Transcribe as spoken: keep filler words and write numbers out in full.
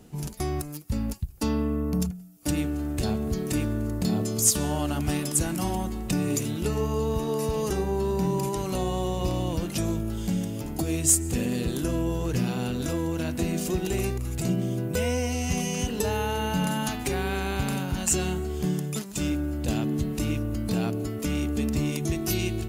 Tip-tap, tip-tap, suona mezzanotte l'orologio. Questa è l'ora, l'ora dei folletti nella casa. Tip-tap, tip-tap, tip-tip, tip.